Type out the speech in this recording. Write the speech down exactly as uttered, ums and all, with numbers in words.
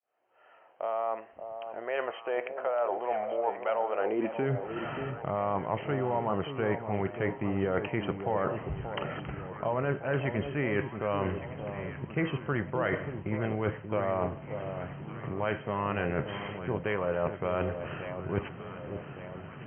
Um, I made a mistake and cut out a little more metal than I needed to. Um, I'll show you all my mistake when we take the uh, case apart. Oh, and as, as you can see, it's, um, the case is pretty bright, even with uh, lights on and it's still daylight outside. With